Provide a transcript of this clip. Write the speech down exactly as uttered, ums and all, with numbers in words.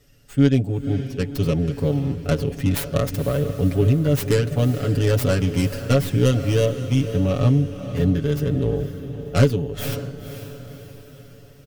für den guten Zweck zusammengekommen. Also viel Spaß dabei. Und wohin das Geld von Andreas Seidel geht, das hören wir wie immer am Ende der Sendung. Also